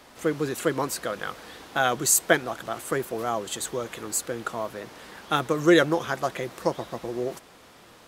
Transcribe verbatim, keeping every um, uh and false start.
three, was it three months ago now. Uh, we spent like about three, four hours just working on spoon carving. Uh, but really I've not had like a proper, proper walk.